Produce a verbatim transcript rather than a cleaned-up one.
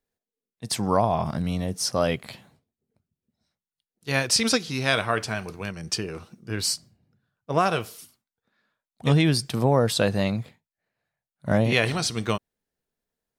it's raw. I mean, it's like, yeah, it seems like he had a hard time with women too. There's a lot of, well, he was divorced, I think. Right? Yeah, he must have been going.